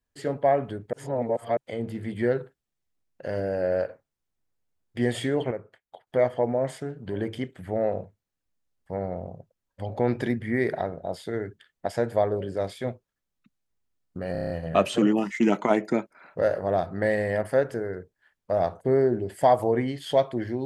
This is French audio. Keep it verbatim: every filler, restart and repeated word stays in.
Si on parle de performance individuelle, euh, bien sûr, les performances de l'équipe vont, vont, vont contribuer à, à, ce, à cette valorisation. Mais, Absolument, je suis d'accord avec toi. Ouais, voilà. Mais en fait, euh, voilà, que le favori soit toujours